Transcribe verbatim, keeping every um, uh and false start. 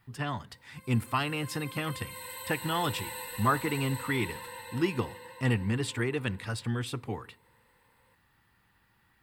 talent in finance and accounting, technology, marketing and creative, legal, and administrative and customer support.